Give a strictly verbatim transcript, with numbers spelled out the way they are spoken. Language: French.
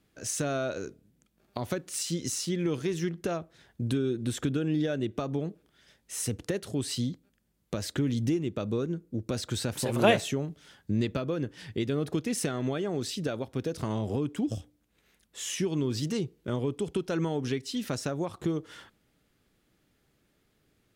ça, en fait, si, si le résultat de, de ce que donne l'I A n'est pas bon, c'est peut-être aussi parce que l'idée n'est pas bonne ou parce que sa formulation n'est pas bonne. Et d'un autre côté, c'est un moyen aussi d'avoir peut-être un retour sur nos idées, un retour totalement objectif, à savoir que